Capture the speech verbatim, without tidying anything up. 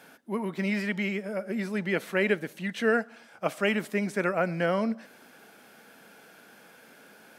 We can easily be, uh, easily be afraid of the future, afraid of things that are unknown.